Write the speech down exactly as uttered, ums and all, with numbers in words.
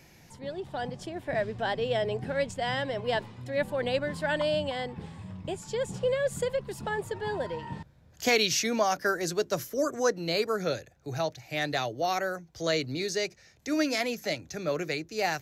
It's really fun to cheer for everybody and encourage them, and we have three or four neighbors running, and it's just, you know, civic responsibility. Katie Schumacher is with the Fort Wood neighborhood, who helped hand out water, played music, doing anything to motivate the athletes.